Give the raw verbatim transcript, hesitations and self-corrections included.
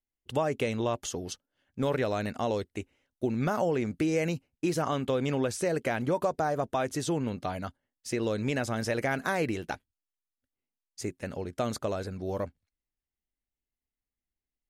vaikein lapsuus, norjalainen aloitti, kun mä olin pieni, isä antoi minulle selkään joka päivä paitsi sunnuntaina. Silloin minä sain selkään äidiltä. Sitten oli tanskalaisen vuoro.